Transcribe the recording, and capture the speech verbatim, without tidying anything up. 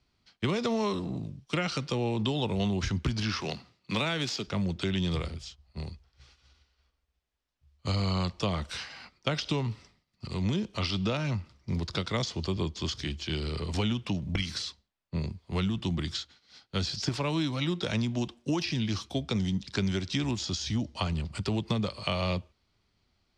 И поэтому крах этого доллара, он, в общем, предрешен. Нравится кому-то или не нравится. Вот. А, так. Так что мы ожидаем вот как раз вот эту, так сказать, валюту БРИКС. Вот, валюту БРИКС. Цифровые валюты, они будут очень легко конвертироваться с юанем. Это вот надо